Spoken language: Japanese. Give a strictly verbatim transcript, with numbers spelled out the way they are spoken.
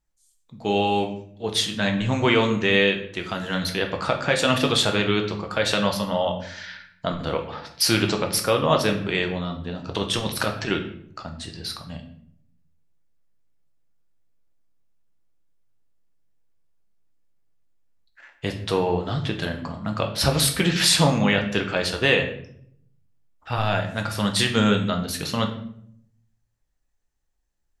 語をち、な日本語読んでっていう感じなんですけど、やっぱか会社の人と喋るとか、会社のその、なんだろう、ツールとか使うのは全部英語なんで、なんかどっちも使ってる感じですかね。えっと、なんて言ったらいいのかな。なんか、サブスクリプションをやってる会社で、はい。なんかそのジムなんですけど、その